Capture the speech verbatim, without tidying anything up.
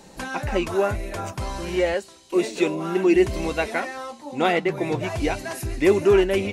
akaigua yes ucio ni muiritu muthaka no hende kumuhikia riu nduri na